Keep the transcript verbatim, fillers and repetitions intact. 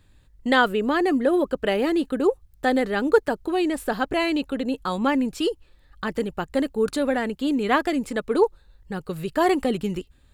నా విమానంలో ఒక ప్రయాణీకుడు తన రంగు తక్కువైన సహ ప్రయాణీకుడిని అవమానించి, అతని పక్కన కూర్చోవడానికి నిరాకరించినప్పుడు నాకు వికారం కలిగింది.